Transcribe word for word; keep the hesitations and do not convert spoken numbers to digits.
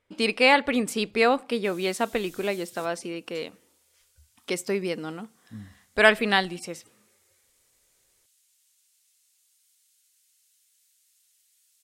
Decir que al principio que yo vi esa película yo estaba así de que, ¿qué estoy viendo, no? Mm. Pero al final dices...